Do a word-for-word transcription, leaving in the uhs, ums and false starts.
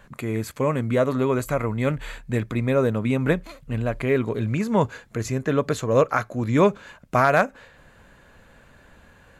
que fueron enviados luego de esta reunión del primero de noviembre, en la que el, el mismo presidente López Obrador acudió para